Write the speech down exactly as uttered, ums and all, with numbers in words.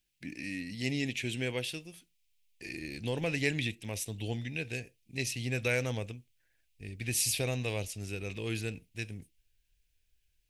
Bir- e, Yeni yeni çözmeye başladık. E, Normalde gelmeyecektim aslında doğum gününe de. Neyse yine dayanamadım. E, Bir de siz falan da varsınız herhalde. O yüzden dedim